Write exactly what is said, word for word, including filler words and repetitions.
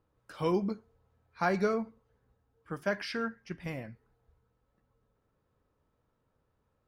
Kobe, Hyogo Prefecture, Japan.